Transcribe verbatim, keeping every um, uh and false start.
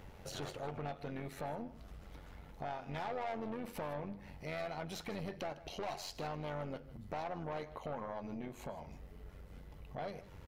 Let's just open up the new phone. Uh, now we're on the new phone, and I'm just going to hit that plus down there in the bottom right corner on the new phone. Right?